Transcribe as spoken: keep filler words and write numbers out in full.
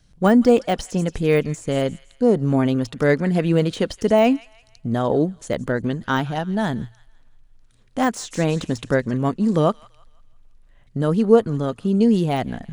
One day Epstein appeared and said, "Good morning, Mister Bergman. Have you any chips today?" "No," said Bergman, "I have none." "That's strange, Mister Bergman. Won't you look?" No, he wouldn't look. He knew he had none.